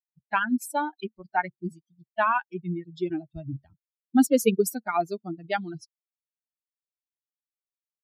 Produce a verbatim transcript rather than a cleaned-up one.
importanza e portare positività ed energia nella tua vita. Ma spesso in questo caso, quando abbiamo una